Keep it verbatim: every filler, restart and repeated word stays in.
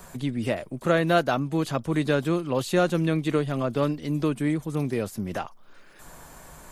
하기 위해 우크라이나 남부 자포리자주 러시아 점령지로 향하던 인도주의 호송대였습니다.